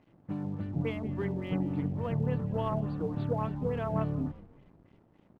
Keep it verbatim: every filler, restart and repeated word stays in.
Can't bring me to blame this one, so chalk it up.